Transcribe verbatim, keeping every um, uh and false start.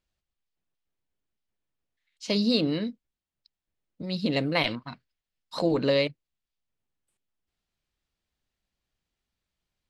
ใช้หินมีหินแหลมๆค่ะขูดเลย